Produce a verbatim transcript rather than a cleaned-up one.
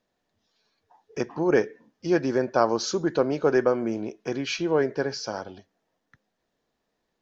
Eppure, io diventavo subito amico dei bambini e riuscivo a interessarli.